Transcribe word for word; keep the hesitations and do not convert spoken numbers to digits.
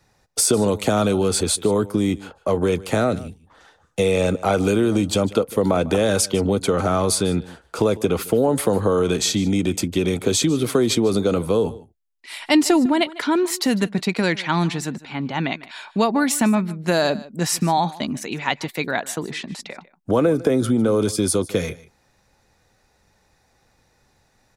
Seminole County was historically a red county. And I literally jumped up from my desk and went to her house and collected a form from her that she needed to get in because she was afraid she wasn't going to vote. And so when it comes to the particular challenges of the pandemic, what were some of the, the small things that you had to figure out solutions to? One of the things we noticed is, okay,